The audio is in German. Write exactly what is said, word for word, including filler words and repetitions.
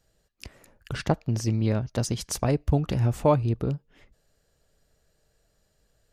Gestatten Sie mir, dass ich zwei Punkte hervorhebe,